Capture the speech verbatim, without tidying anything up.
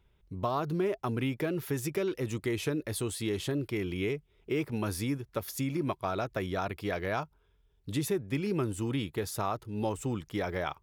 بعد میں American physical education ایسوسی ایشن کے لیے ایک مزید تفصیلی مقالہ تیار کیا گیا جسے دلی منظوری کے ساتھ موصول کیا گیا۔